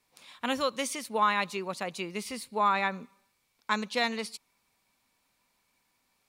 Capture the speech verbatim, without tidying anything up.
And I thought, this is why I do what I do. This is why I'm, I'm a journalist